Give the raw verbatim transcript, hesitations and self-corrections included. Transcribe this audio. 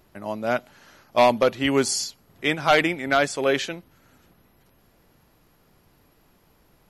and on that. Um, but he was in hiding, in isolation.